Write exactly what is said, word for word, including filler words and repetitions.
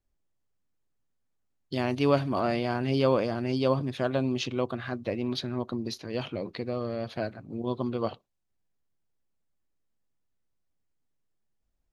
يعني دي وهم اه يعني هي و... يعني هي وهم فعلا، مش اللي هو كان حد قديم مثلا هو كان بيستريح له او كده فعلا، وهو كان بيروح.